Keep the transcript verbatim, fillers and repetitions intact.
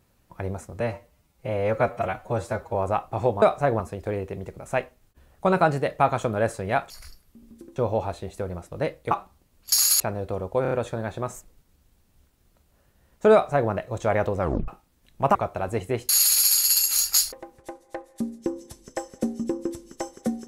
ありますので、えー、よかったらこうした講座、パフォーマンスは最後までに取り入れてみてください。こんな感じでパーカッションのレッスンや情報を発信しておりますので、チャンネル登録をよろしくお願いします。それでは最後までご視聴ありがとうございました。またよかったらぜひぜひ。